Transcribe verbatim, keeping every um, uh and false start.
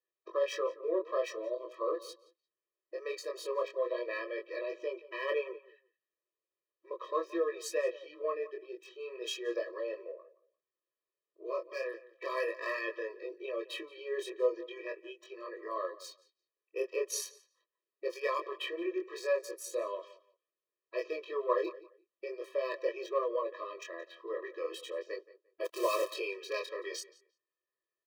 pressure, more pressure off of Hurts. It makes them so much more dynamic, and I think adding, McCarthy already said he wanted to be a team this year that ran more. What better guy to add than, and, you know, two years ago the dude had eighteen hundred yards. It, it's, if the opportunity presents itself, I think you're right in the fact that he's going to want a contract, whoever he goes to. I think a lot of teams, that's going to be a